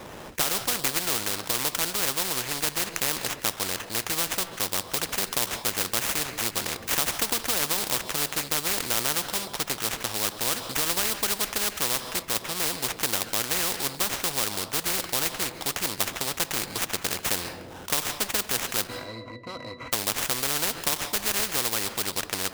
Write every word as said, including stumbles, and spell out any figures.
তার উপর বিভিন্ন উন্নয়ন কর্মকাণ্ড এবং রোহিঙ্গাদের ক্যাম্প স্থাপনের নেতিবাচক প্রভাব পড়েছে কক্সবাজারবাসীর জীবনে। স্বাস্থ্যগত এবং অর্থনৈতিকভাবে নানা রকম ক্ষতিগ্রস্ত হওয়ার পর জলবায়ু পরিবর্তনের প্রভাবটি প্রথমে বুঝতে না পারলেও উদ্বাস্তু হওয়ার মধ্য দিয়ে অনেকেই কঠিন বাস্তবতাটি বুঝতে পেরেছেন। কক্সবাজার প্রেস ক্লাবে আয়োজিত এক সংবাদ সম্মেলনে কক্সবাজারের জলবায়ু পরিবর্তনের